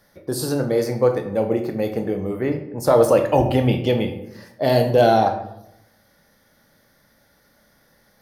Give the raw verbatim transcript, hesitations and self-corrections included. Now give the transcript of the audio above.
this is an amazing book that nobody could make into a movie. And so I was like, oh, gimme, gimme. And uh,